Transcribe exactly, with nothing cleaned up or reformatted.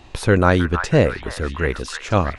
Her naivete was her greatest charm.